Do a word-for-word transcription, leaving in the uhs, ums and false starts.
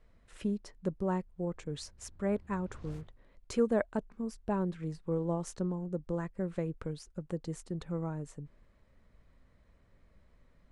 feet the black waters spread outward, till their utmost boundaries were lost among the blacker vapors of the distant horizon.